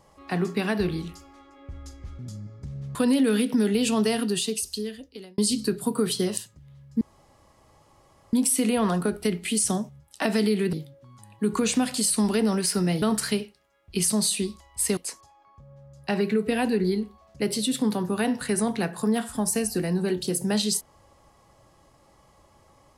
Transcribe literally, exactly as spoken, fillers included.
à l'Opéra de Lille. Prenez le rythme légendaire de Shakespeare et la musique de Prokofiev, mixez-les en un cocktail puissant, avalez-le. Le cauchemar qui sombrait dans le sommeil, l'entrée et s'ensuit, c'est Avec l'Opéra de Lille, Latitude Contemporaine présente la première française de la nouvelle pièce magistrale